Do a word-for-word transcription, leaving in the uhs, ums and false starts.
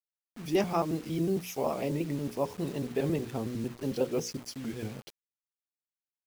Wir haben Ihnen vor einigen Wochen in Birmingham mit Interesse zugehört.